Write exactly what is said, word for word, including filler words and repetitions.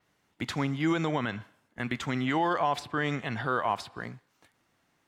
between you and the woman, and between your offspring and her offspring.